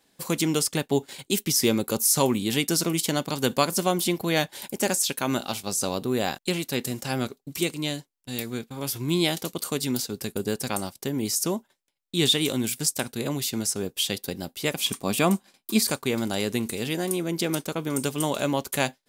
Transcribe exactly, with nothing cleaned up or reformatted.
Wchodzimy do sklepu i wpisujemy kod Souli. Jeżeli to zrobiliście, naprawdę bardzo wam dziękuję. I teraz czekamy, aż was załaduje. Jeżeli tutaj ten timer ubiegnie, jakby po prostu minie, to podchodzimy sobie do tego Death w tym miejscu. I jeżeli on już wystartuje, musimy sobie przejść tutaj na pierwszy poziom i wskakujemy na jedynkę. Jeżeli na niej będziemy, to robimy dowolną emotkę.